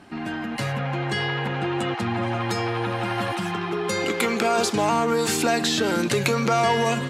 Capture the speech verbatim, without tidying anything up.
Looking past my reflection, thinking about what